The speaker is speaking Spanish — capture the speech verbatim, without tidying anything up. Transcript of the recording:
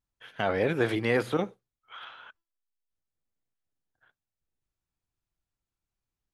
A ver, define eso.